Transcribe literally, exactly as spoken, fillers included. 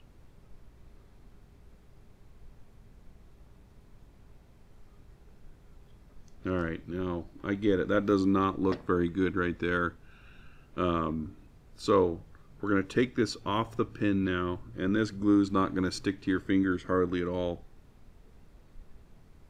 All right, now I get it. That does not look very good right there. Um, so we're going to take this off the pin now, and this glue is not going to stick to your fingers hardly at all.